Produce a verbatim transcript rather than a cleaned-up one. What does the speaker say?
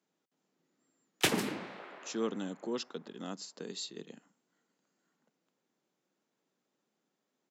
черная кошка тринадцатая серия